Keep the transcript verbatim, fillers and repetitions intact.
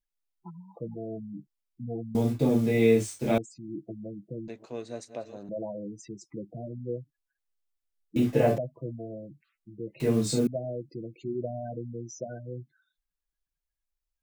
como, como un montón de estrés y un montón de cosas pasando a la vez y explotando. Y trata como de que un soldado tiene que ir a dar un mensaje